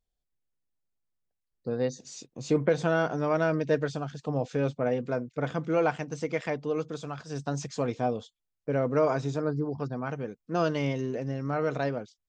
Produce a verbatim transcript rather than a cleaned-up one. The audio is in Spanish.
Entonces, si si un persona, no van a meter personajes como feos por ahí, en plan, por ejemplo, la gente se queja de todos los personajes están sexualizados. Pero, bro, así son los dibujos de Marvel. No, en el, en el Marvel Rivals.